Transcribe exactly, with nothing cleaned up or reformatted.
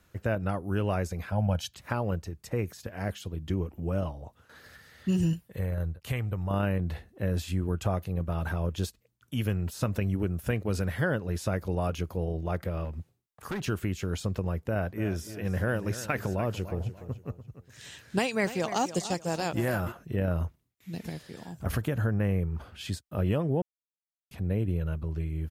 like that, not realizing how much talent it takes to actually do it well. Mm-hmm. And came to mind as you were talking about how just even something you wouldn't think was inherently psychological, like a creature feature or something like that, yeah, is, is inherently, inherently psychological. psychological. Nightmare Fuel. I'll have to check that out. Yeah, yeah. Nightmare Fuel. I forget her name. She's a young woman, Canadian, I believe.